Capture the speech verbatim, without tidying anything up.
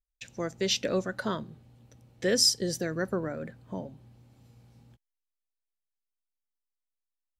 for a fish to overcome. This is their river road home.